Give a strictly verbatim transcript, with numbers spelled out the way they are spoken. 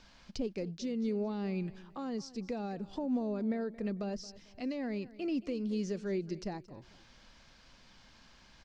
Take a genuine, honest-to-God Homo Americanibus, and there ain't anything he's afraid to tackle.